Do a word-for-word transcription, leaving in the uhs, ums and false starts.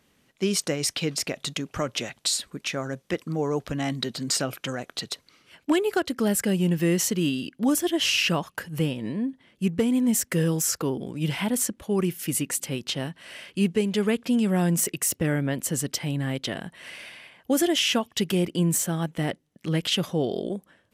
These days kids get to do projects which are a bit more open-ended and self-directed. When you got to Glasgow University, was it a shock then? You'd been in this girls' school, you'd had a supportive physics teacher, you'd been directing your own experiments as a teenager. Was it a shock to get inside that lecture hall